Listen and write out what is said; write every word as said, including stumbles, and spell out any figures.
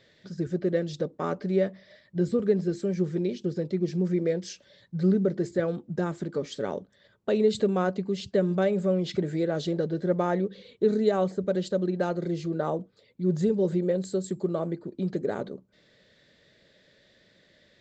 dos veteranos da pátria, das organizações juvenis dos antigos movimentos de libertação da África Austral. Painéis temáticos também vão inscrever a agenda de trabalho e realça para a estabilidade regional e o desenvolvimento socioeconômico integrado.